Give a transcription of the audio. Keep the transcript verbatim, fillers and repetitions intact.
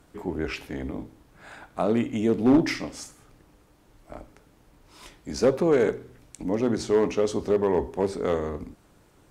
vještinu, ali i odlučnost. I zato je, možda bi se u ovom času trebalo